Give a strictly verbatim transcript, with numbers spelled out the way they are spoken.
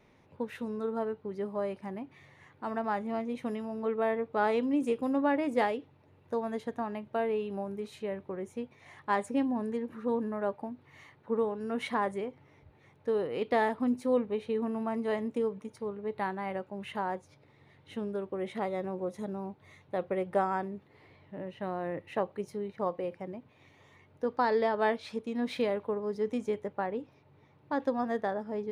খুব সুন্দরভাবে পুজো হয় এখানে। আমরা মাঝে মাঝে শনি মঙ্গলবার বা এমনি যে কোনো বারে যাই, তোমাদের সাথে অনেকবার এই মন্দির শেয়ার করেছি। আজকে মন্দির পুরো অন্যরকম, পুরো অন্য সাজে। তো এটা এখন চলবে, সেই হনুমান জয়ন্তী অবধি চলবে টানা এরকম সাজ, সুন্দর করে সাজানো গোছানো, তারপরে গান, সব কিছুই হবে এখানে। তো পারলে আবার সেদিনও শেয়ার করব যদি যেতে পারি, বা তোমাদের দাদাভাই